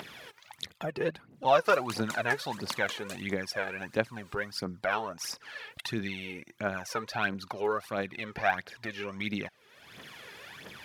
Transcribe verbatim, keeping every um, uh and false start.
I did. Well, I thought it was an, an excellent discussion that you guys had, and it definitely brings some balance to the uh, sometimes glorified impact of digital media.